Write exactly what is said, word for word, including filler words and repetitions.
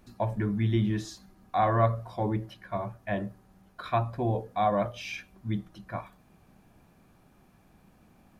of the villages Arachovitica and Kato Arachovitica.